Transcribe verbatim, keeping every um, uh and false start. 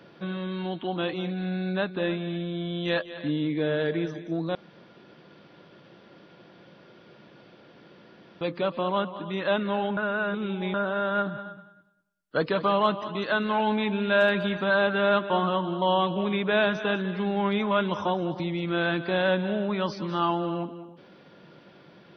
مطمئنة يأتيها رزقها فكفرت بأنعم الله فكفرت بأنعم الله فأذاقها الله لباس الجوع والخوف بما كانوا يصنعون